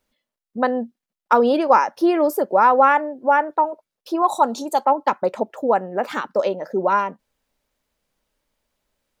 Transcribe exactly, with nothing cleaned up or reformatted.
มันเอางี้ดีกว่าพี่รู้สึกว่าว่านว่านต้องพี่ว่าคนที่จะต้องกลับไปทบทวนแล้วถามตัวเองอะคือว่าน